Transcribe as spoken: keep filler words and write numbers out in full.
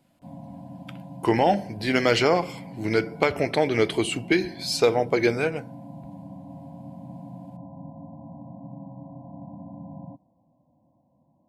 Comment ? dit le major, vous n'êtes pas content de notre souper, savant Paganel ?